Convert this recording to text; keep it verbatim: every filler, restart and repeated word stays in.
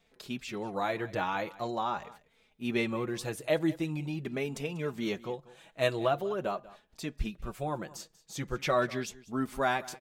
keeps your ride or die alive. eBay Motors has everything you need to maintain your vehicle and level it up to peak performance. Superchargers, roof racks,